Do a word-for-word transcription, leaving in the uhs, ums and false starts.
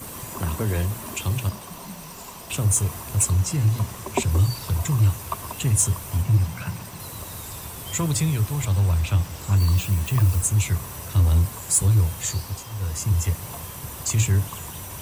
哪个人常常？上次他曾建议什么很重要，这次一定要看。说不清有多少的晚上，阿林是以这样的姿势看完所有数不清的信件。其实